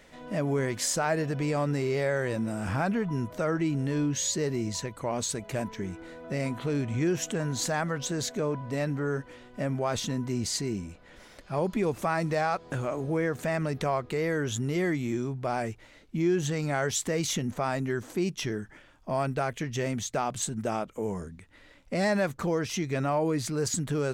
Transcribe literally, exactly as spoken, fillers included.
And we're excited to be on the air in one hundred thirty new cities across the country. They include Houston, San Francisco, Denver, and Washington, D C I hope you'll find out where Family Talk airs near you by using our Station Finder feature on d r james dobson dot org. And, of course, you can always listen to us